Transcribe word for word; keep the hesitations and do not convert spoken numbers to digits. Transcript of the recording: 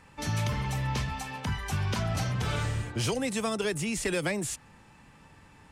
Journée du vendredi, c'est le vingt-six.